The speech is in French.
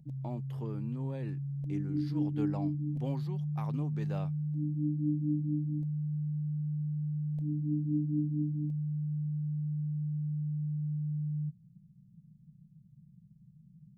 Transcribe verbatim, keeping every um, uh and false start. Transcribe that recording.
entre Noël et le jour de l'an. Bonjour Arnaud Béda.